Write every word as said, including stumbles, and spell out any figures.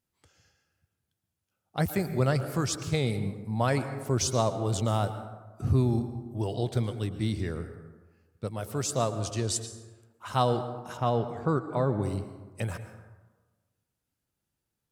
I think when I first came, my first thought was not who will ultimately be here, but my first thought was just how how hurt are we, and